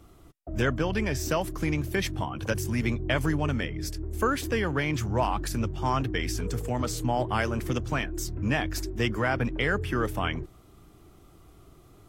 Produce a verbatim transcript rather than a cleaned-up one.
They're building a self-cleaning fish pond that's leaving everyone amazed. First, they arrange rocks in the pond basin to form a small island for the plants. Next, they grab an air-purifying